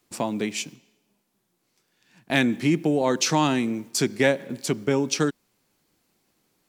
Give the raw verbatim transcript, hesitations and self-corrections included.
foundation. And people are trying to get to build church